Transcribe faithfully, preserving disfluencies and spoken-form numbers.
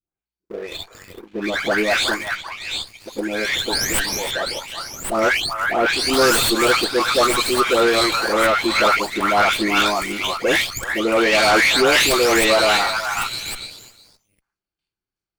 de, de nuestra viaje. A ver, a ver, es uno de los primeros que precisamente tuve que dar un correo aquí para confirmar así uno a mí, ¿ok? No le voy a llegar al pie, no le voy a llegar a...